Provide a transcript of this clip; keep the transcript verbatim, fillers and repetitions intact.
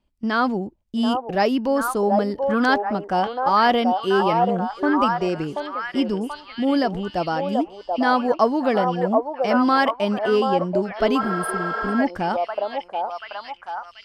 ನಾವು ಈ ರೈಬೋಸೋಮಲ್ ಋಣಾತ್ಮಕ ಆರ್ ಎನ್ ಎ ಯನ್ನು ಹೊಂದಿದ್ದೇವೆ, ಇದು ಮೂಲಭೂತವಾಗಿ ನಾವು ಅವುಗಳನ್ನು ಎಂ ಆರ್ ಎನ್ ಎ ಎಂದು ಪರಿಗಣಿಸುವ ಪ್ರಮುಖ